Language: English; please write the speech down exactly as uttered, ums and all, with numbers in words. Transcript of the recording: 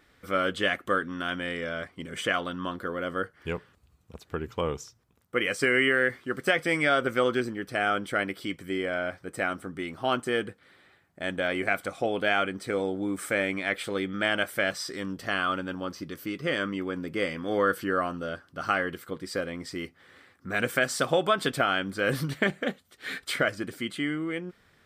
uh, Jack Burton, I'm a uh, you know Shaolin monk or whatever. Yep, that's pretty close. But yeah, so you're you're protecting uh, the villages in your town, trying to keep the uh, the town from being haunted, and uh, you have to hold out until Wu Feng actually manifests in town, and then once you defeat him, you win the game. Or if you're on the, the higher difficulty settings, he manifests a whole bunch of times and tries to defeat you in